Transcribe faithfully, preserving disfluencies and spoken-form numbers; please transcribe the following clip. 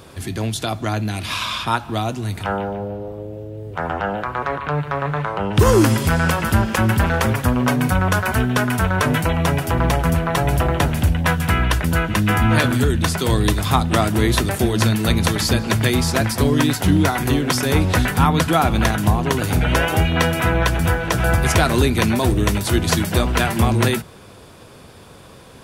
if you don't stop riding that hot rod Lincoln. Woo! I have heard the story, the hot rod race where the Fords and Lincolns were setting the pace. That story is true, I'm here to say I was driving that Model A. It's got a Lincoln motor and it's really souped up, that Model A.